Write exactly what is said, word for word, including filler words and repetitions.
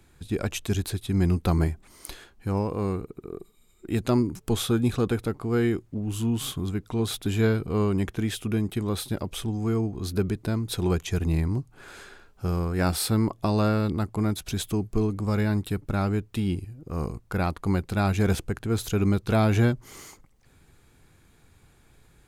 a čtyřiceti minutami. Jo, je tam v posledních letech takovej úzus, zvyklost, že některý studenti vlastně absolvují s debitem celovečerním. Já jsem ale nakonec přistoupil k variantě právě té krátkometráže, respektive středometráže.